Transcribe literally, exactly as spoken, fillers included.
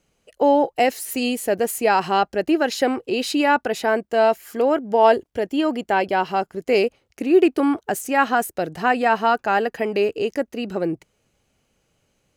ओ.एफ्.सी. सदस्याः प्रतिवर्षम् एशिया प्रशान्त फ्लोरबॉल प्रतियोगितायाः कृते क्रीडितुम् अस्याः स्पर्धायाः कालखण्डे एकत्रीभवन्ति।